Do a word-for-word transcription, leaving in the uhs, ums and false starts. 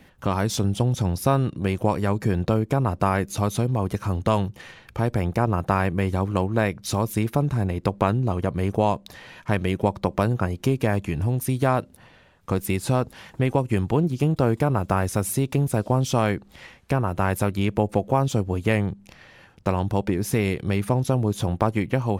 佢喺信中重申，美國有權對加拿大採取貿易行動，批評加拿大未有努力阻止芬太尼毒品流入美國，係美國毒品危機嘅元兇之一。佢指出，美國原本已經對加拿大實施經濟關稅，加拿大就以報復關稅回應。特朗普表示，美方將會從八月一號